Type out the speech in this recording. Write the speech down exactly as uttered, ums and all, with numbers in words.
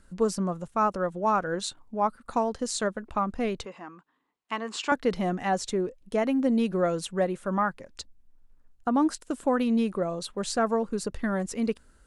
bosom of the Father of waters, Walker called his servant Pompey to him and instructed him as to getting the Negroes ready for market. Amongst the forty Negroes were several whose appearance indicated